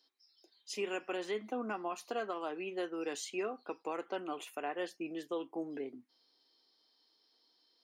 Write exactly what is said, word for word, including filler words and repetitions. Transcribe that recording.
S'hi representa una mostra de la vida d'oració que porten els frares dins del convent.